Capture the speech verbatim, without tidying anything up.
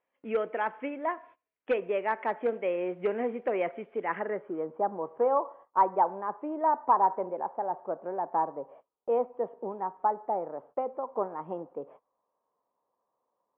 y otra fila que llega casi donde es, yo no sé si todavía existirá esa residencia Morfeo, allá una fila para atender hasta las cuatro de la tarde. Esto es una falta de respeto con la gente.